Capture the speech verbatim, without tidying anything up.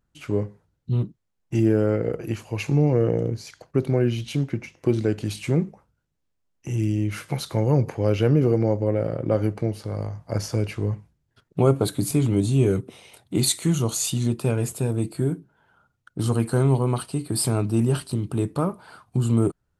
tu vois. Mm. Et, euh, et franchement, euh, c'est complètement légitime que tu te poses la question. Et je pense qu'en vrai, on pourra jamais vraiment avoir la, la réponse à, à ça, tu vois. Ouais, parce que tu sais, je me dis, euh, est-ce que, genre, si j'étais resté avec eux, j'aurais quand même remarqué que c'est un délire qui me plaît pas, ou je me